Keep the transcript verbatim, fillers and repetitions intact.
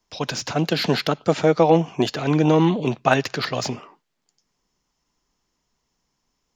protestantischen Stadtbevölkerung nicht angenommen und bald geschlossen.